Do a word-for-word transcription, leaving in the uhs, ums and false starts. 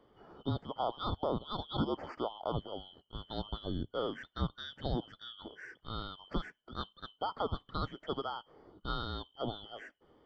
That kind of positivity.